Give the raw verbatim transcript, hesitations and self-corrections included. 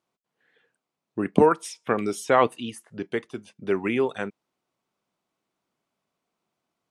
Reports from the southeast depicted the real and